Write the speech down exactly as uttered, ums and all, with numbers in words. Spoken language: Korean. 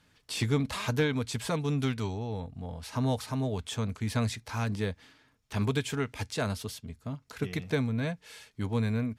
지금 다들 뭐 집산분들도 뭐 삼억, 삼억 오천 그 이상씩 다 이제 담보대출을 받지 않았었습니까? 그렇기 예. 때문에 이번에는